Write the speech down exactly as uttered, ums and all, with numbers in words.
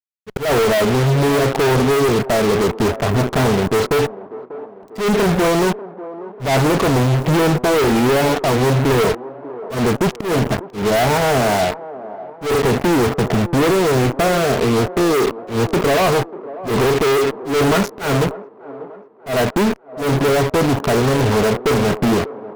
laboral no es muy acorde para lo que tú estás buscando. Entonces, siempre es bueno darle como un tiempo de vida a un empleo. Cuando tú sientas que ya los objetivos se cumplieron en, esta, en, este, en este trabajo, yo creo que lo más sano para ti siempre va a ser buscar una mejor alternativa.